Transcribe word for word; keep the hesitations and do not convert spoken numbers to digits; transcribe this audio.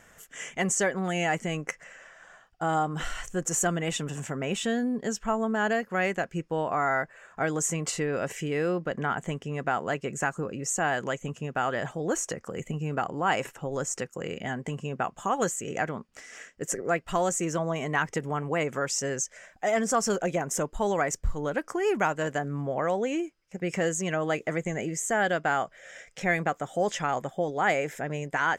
And certainly, I think um, the dissemination of information is problematic, right? That people are are listening to a few, but not thinking about, like, exactly what you said, like thinking about it holistically, thinking about life holistically, and thinking about policy. I don't, it's like policy is only enacted one way versus, and it's also, again, so polarized politically rather than morally. Because, you know, like everything that you said about caring about the whole child, the whole life, I mean, that